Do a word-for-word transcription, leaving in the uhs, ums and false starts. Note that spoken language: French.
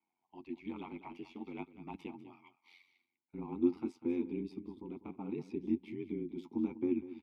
en déduire la répartition de la matière noire. Alors un autre aspect de l'émission dont on n'a pas parlé, c'est l'étude de ce qu'on appelle